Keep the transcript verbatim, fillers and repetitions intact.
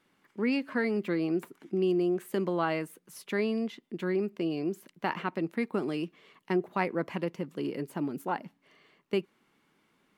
Reoccurring dreams, meaning symbolize strange dream themes that happen frequently and quite repetitively in someone's life. They